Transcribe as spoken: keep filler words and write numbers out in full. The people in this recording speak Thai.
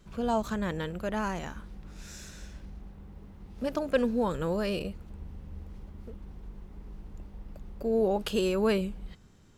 เพื่อเราขนาดนั้นก็ได้อะไม่ต้องเป็นห่วงนะเว้ยกูโอเคเว้ย